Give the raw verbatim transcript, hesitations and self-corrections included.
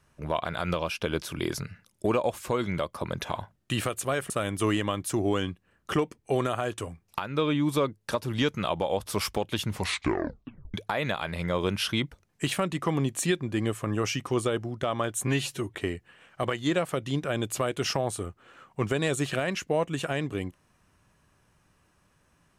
war an anderer Stelle zu lesen. Oder auch folgender Kommentar. Die verzweifelt seien, so jemand zu holen. Club ohne Haltung. Andere User gratulierten aber auch zur sportlichen Verstärkung. Eine Anhängerin schrieb: Ich fand die kommunizierten Dinge von Yoshiko Saibu damals nicht okay. Aber jeder verdient eine zweite Chance. Und wenn er sich rein sportlich einbringt,